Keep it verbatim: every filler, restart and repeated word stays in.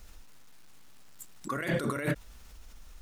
Correcto, correcto.